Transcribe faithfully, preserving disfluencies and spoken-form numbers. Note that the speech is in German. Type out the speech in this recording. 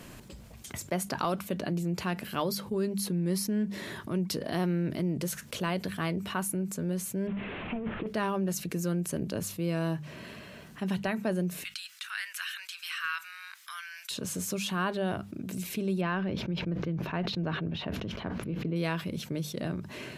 das beste Outfit an diesem Tag rausholen zu müssen und ähm, in das Kleid reinpassen zu müssen. Es geht darum, dass wir gesund sind, dass wir einfach dankbar sind für die tollen Sachen, die wir haben. Und es ist so schade, wie viele Jahre ich mich mit den falschen Sachen beschäftigt habe, wie viele Jahre ich mich ähm,